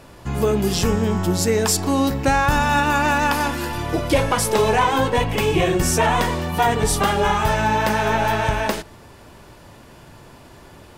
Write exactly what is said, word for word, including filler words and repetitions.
Vamos juntos escutar o que a Pastoral da Criança vai nos falar.